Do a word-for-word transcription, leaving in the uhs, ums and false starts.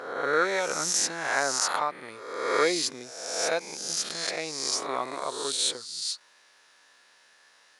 hands caught me, raised me, set me into an upward surface.